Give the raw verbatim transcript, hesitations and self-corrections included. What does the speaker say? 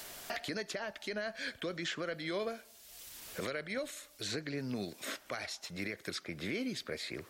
Тяпкина, Тяпкина, то бишь Воробьева. Воробьев заглянул в пасть директорской двери и спросил: